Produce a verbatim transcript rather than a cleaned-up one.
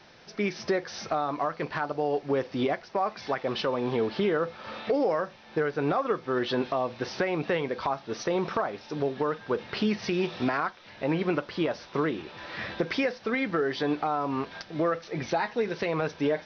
U S B sticks um, are compatible with the Xbox, like I'm showing you here, or there is another version of the same thing that costs the same price that will work with P C, Mac, and even the P S three. The P S three version um, works exactly the same as the Xbox.